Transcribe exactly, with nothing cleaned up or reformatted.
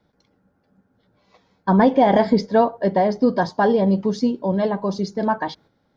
Hamaika erregistro eta ez dut aspaldian ikusi honelako sistema kaxkarrik.